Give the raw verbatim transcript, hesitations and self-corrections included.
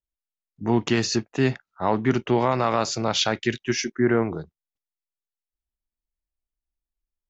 Бул кесипти ал бир тууган агасына шакирт түшүп үйрөнгөн.